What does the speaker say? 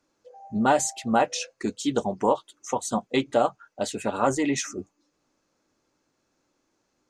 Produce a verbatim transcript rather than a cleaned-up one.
Mask match que Kid remporte, forçant Eita à se faire raser les cheveux.